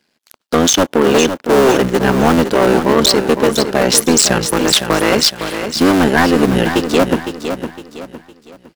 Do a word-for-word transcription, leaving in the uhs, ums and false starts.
τόσο πολύ που ενδυναμώνει το εγώ σε επίπεδο παραισθήσεων πολλές φορές, είναι μεγάλη δημιουργική